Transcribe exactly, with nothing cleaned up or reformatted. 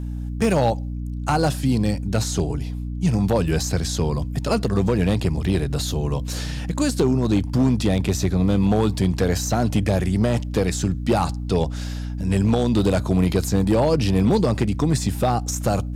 Però alla fine da soli. Io non voglio essere solo e tra l'altro non voglio neanche morire da solo, e questo è uno dei punti anche secondo me molto interessanti da rimettere sul piatto nel mondo della comunicazione di oggi, nel mondo anche di come si fa startup